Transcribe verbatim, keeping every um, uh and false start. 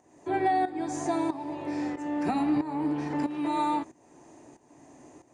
I love your song, so come on, come on.